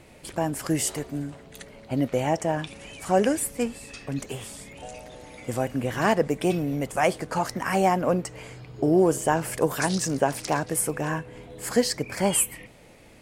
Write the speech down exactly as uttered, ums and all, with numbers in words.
Beim Frühstücken. Henneberta, Frau Lustig und ich. Wir wollten gerade beginnen mit weichgekochten Eiern und, oh, Saft, Orangensaft gab es sogar, frisch gepresst.